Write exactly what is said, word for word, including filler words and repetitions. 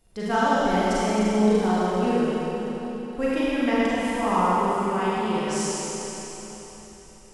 Develop it and it will develop you. Quicken your mental fog with new ideas.